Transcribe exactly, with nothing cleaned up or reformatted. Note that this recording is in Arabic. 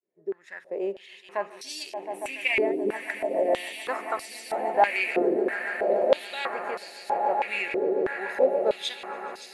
مش عارفه ايه. ففي يعني ضغط عليه بعد كده تطوير وخوف بشكل